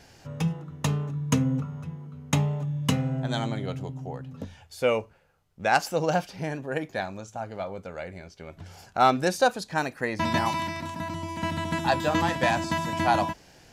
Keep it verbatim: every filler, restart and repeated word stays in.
And then I'm going to go to a chord. So that's the left hand breakdown. Let's talk about what the right hand's doing. Um, this stuff is kind of crazy. Now, I've done my best to try to